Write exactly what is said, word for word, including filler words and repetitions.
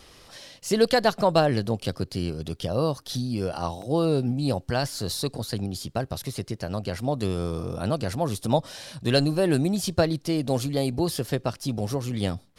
C'est le cas d'Arcambal, donc à côté de Cahors, qui a remis en place ce conseil municipal parce que c'était un engagement, de, un engagement justement de la nouvelle municipalité dont Julien Ibaud se fait partie. Bonjour Julien.